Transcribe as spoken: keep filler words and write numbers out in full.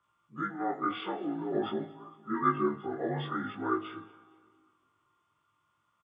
Dingman is sa ûnnoazel, dy lit him fan alles iismeitsje.